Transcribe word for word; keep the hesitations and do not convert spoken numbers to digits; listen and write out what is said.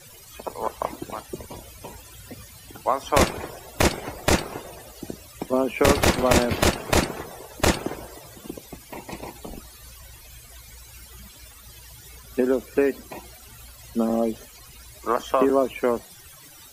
One shot. One shot, one M. Hello, play. Nice. Rush shot. He was shot.